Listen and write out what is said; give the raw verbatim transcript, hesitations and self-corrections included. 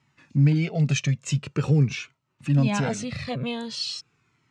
mehr Unterstützung bekommst, finanziell? Ja, also ich könnte mir